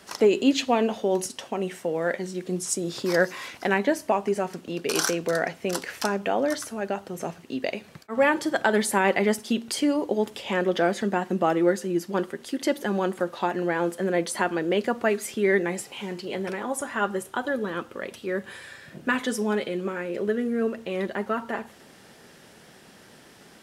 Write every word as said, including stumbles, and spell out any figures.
They each one holds twenty-four, as you can see here, and I just bought these off of eBay. They were, I think, five dollars, so I got those off of eBay. Around to the other side, I just keep two old candle jars from Bath and Body Works. I use one for Q-tips and one for cotton rounds, and then I just have my makeup wipes here, nice and handy, and then I also have this other lamp right here. Matches one in my living room, and I got that